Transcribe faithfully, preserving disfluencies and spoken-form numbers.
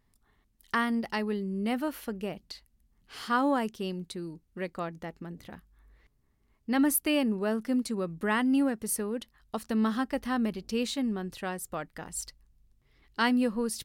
And I will never forget how I came to record that mantra. Namaste and welcome to a brand new episode of the Mahakatha Meditation Mantras podcast. I'm your host